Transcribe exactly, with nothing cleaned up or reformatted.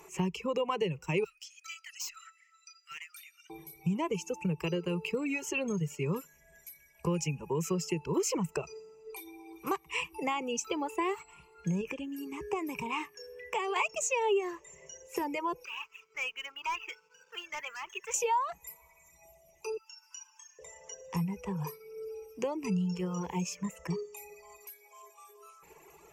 先ほどまでの会話を聞いていたでしょう。我々は皆で一つの体を共有するのですよ。個人が暴走してどうしますか。ま、何にしてもさ、ぬいぐるみになったんだから可愛くしようよ。そんでもってぬいぐるみライフみんなで満喫しよう。あなたはどんな人形を愛しますか？